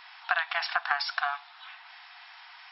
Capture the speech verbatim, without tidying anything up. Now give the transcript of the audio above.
per a aquesta tasca.